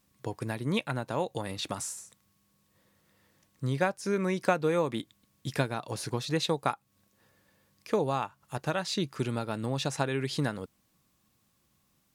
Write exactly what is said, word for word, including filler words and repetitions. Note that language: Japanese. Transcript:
僕なりにあなたを応援します。にがつむいか土曜日、いかがお過ごしでしょうか。今日は新しい車が納車される日なので、